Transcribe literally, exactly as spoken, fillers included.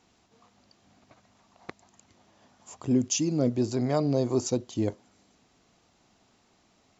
включи на безымянной высоте